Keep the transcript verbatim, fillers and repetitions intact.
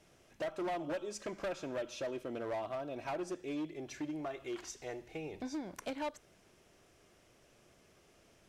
Doctor Lam, what is compression, writes Shelley from Minarahan, and how does it aid in treating my aches and pains? Mm-hmm. It helps